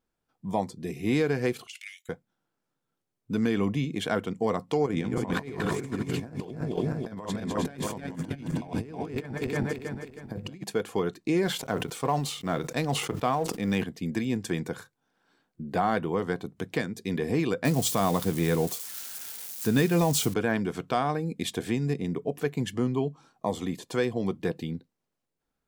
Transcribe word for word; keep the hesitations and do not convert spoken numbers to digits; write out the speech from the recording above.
Want de Heere heeft gesproken. De melodie is uit een oratorium van Het lied werd voor het eerst uit het Frans naar het Engels vertaald in negentien drieëntwintig. Daardoor werd het bekend in de hele Engelstalige wereld. De Nederlandse berijmde vertaling is te vinden in de opwekkingsbundel als lied tweehonderddertien.